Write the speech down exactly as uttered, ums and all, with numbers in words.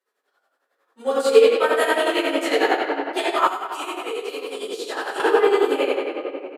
مجھے پتہ ہی نہیں چلا کہ آپ کے بیٹے کی شادی ہو رہی ہے۔